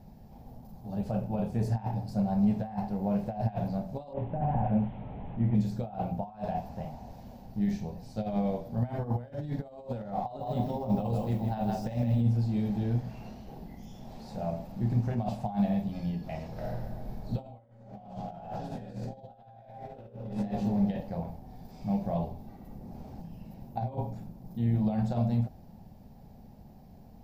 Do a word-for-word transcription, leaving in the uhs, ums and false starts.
what if I, what if this happens and I need that, or what if that happens? And, well, if that happens, you can just go out and buy that thing, usually. So remember, wherever you go, there are other people, and those people have the same needs as you do. So you can pretty much find anything you need anywhere. So don't worry, uh, just get a small initial and get going. No problem. I hope you learned something.